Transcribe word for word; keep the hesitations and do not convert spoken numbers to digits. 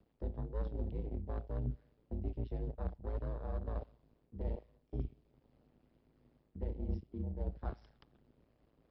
The conversion button, indication of whether or not there is, there is in the cards.